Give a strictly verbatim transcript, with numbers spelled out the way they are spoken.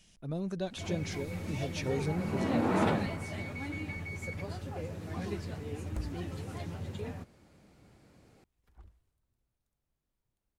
Among the Dutch gentry, he had chosen his head.